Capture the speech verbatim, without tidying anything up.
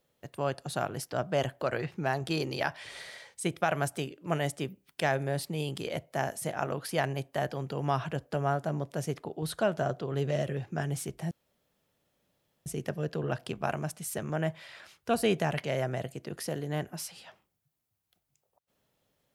että voit osallistua verkkoryhmäänkin ja sitten varmasti monesti käy myös niinkin, että se aluksi jännittää ja tuntuu mahdottomalta, mutta sitten kun uskaltautuu live-ryhmään, niin sitten siitä voi tullakin varmasti semmoinen tosi tärkeä ja merkityksellinen asia.